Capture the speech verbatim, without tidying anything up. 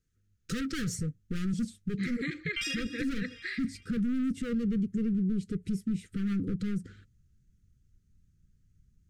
Tam tersi. Yani hiç beklemedim. Çok güzel. Hiç kadının hiç öyle dedikleri gibi işte pismiş falan o tarz